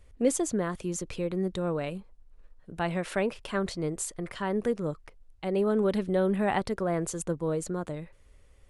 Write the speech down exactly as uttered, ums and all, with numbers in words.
Missus Matthews appeared in the doorway. By her frank countenance and kindly look, anyone would have known her at a glance as the boy's mother.